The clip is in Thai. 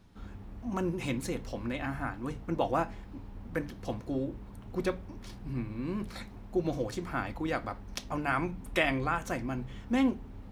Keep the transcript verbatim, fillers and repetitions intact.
มันเห็นเศษผมในอาหารเว้ยมันบอกว่าเป็นผมกูกูจะหืมกูโมโหชิบหายกูอยากแบบเอาน้ำแกงราดใส่มันแม่ง